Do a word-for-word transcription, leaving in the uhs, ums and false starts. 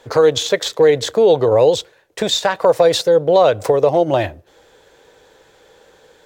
encouraged sixth grade schoolgirls to sacrifice their blood for the homeland.